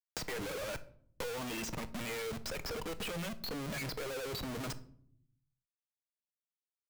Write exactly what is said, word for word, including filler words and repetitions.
spelledare. Och ni snackar med sex eller sju personer som är spelare och som de